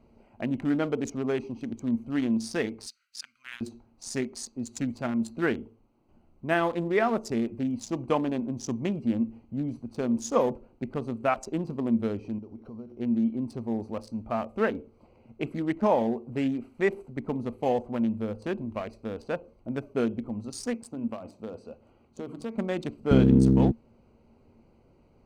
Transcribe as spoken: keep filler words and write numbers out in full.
And you can remember this relationship between three and six simply as six is two times three. Now, in reality, the subdominant and submedian use the term sub because of that interval inversion that we covered in the intervals lesson part three. If you recall, the fifth becomes a fourth when inverted and vice versa, and the third becomes a sixth and vice versa. So if we take a major third interval,